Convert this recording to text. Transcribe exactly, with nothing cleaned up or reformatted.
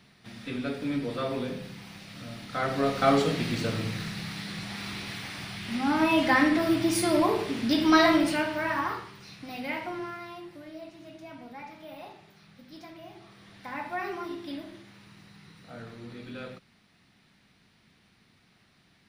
এইবিলাক তুমি বজাবলৈ কাৰ পৰা কাৰ ওচৰত শিকিছা? মই গানটো শিকিছোঁ দীপমালা মিশ্ৰৰ পৰা। নেগেৰাটো মই খুৰীহেঁতি যেতিয়া বজাই থাকে শিকি থাকে তাৰ পৰাই মই শিকিলোঁ। আৰু এইবিলাক